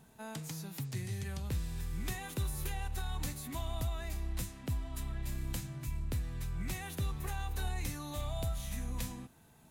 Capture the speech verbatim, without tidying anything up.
вперед между светом и тьмой, между правдой и ложью.